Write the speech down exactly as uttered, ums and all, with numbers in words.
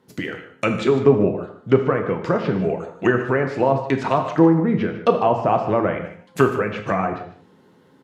Beer. Until the war, the Franco-Prussian War, where France lost its hops-growing region of Alsace-Lorraine for French pride.